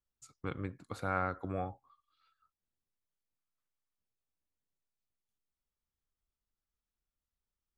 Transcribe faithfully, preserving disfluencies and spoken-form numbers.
Me- me- o sea, como,